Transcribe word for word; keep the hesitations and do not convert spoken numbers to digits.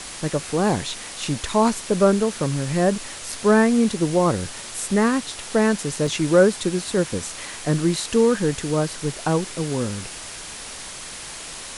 Like a flash, she tossed the bundle from her head, sprang into the water, snatched Frances as she rose to the surface, and restored her to us without a word.